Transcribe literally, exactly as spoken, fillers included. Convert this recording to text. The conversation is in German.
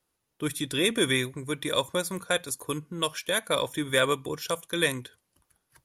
Durch die Drehbewegung wird die Aufmerksamkeit des Kunden noch stärker auf die Werbebotschaft gelenkt.